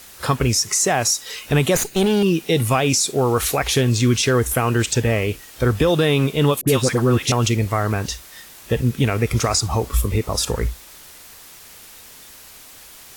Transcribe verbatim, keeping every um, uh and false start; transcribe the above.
company's success. And I guess any advice or reflections you would share with founders today that are building in what feels like a really challenging environment that, you know, they can draw some hope from PayPal's story.